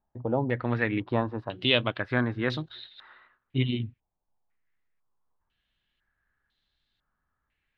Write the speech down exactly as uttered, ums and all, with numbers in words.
en Colombia, cómo se liquidan cesantías, vacaciones y eso. Y